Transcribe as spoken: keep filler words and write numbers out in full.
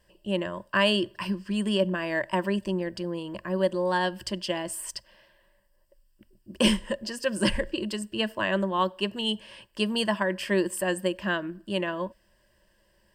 You know, I, I really admire everything you're doing. I would love to just, just observe you, just be a fly on the wall. Give me, give me the hard truths as they come, you know.